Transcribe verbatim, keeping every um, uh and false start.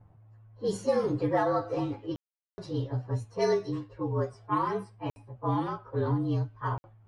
He soon developed an ideology of hostility towards France as the former colonial power.